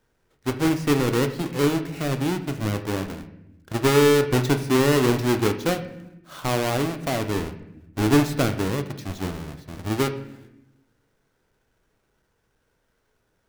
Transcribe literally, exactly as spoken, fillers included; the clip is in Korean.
그 폴리스의 노래 He Ain't Happy He's My Brother. 그리고 벤처스의 연주곡이었죠. Hawaii Five-O. 요건 수다의 그 주제였습니다. 그리고